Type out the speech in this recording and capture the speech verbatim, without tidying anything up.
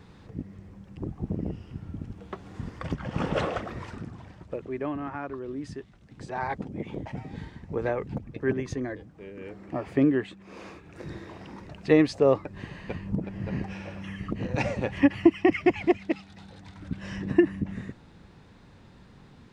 But we don't know how to release it exactly without releasing our our fingers. James still.